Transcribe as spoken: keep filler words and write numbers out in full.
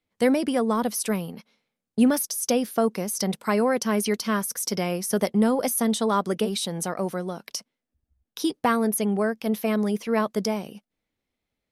There may be a lot of strain. You must stay focused and prioritize your tasks today so that no essential obligations are overlooked. Keep balancing work and family throughout the day.